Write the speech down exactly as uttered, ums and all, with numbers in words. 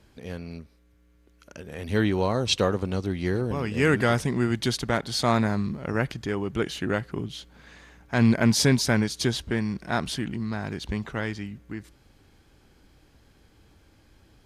And and here you are, start of another year. Well, and, a year ago, I think we were just about to sign um, a record deal with Blixtree Records. And and since then, it's just been absolutely mad. It's been crazy. We've